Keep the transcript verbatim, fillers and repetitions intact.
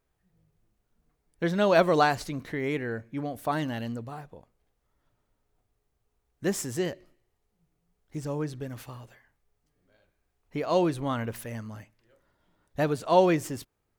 There's no everlasting creator. You won't find that in the Bible. This is it. He's always been a father. He always wanted a family. That was always his